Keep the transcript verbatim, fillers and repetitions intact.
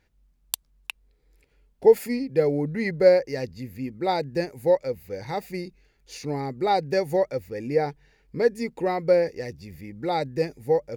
Kofi ɖe wòɖoe be yeadzi vi blaade-vɔ-eve hafi srɔ̃a blaade-vɔ-evelia medi kura be yeadzi vi blaade-vɔ-eve.